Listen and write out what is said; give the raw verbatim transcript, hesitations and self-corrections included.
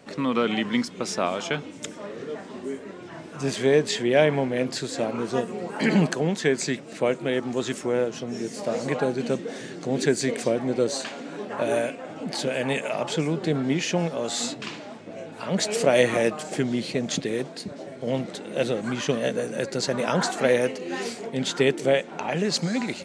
Oder Lieblingspassage? Das wäre jetzt schwer im Moment zu sagen. Also grundsätzlich gefällt mir eben, was ich vorher schon jetzt da angedeutet habe, grundsätzlich gefällt mir das äh, so eine absolute Mischung aus Angstfreiheit für mich entsteht und also Mischung, dass eine Angstfreiheit entsteht, weil alles möglich